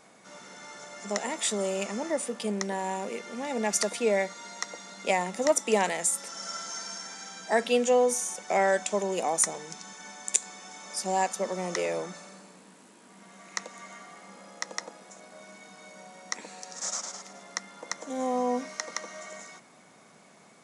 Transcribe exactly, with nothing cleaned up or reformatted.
Although, actually, I wonder if we can, uh, we might have enough stuff here. Yeah, because let's be honest, Archangels are totally awesome. So that's what we're going to do. Oh.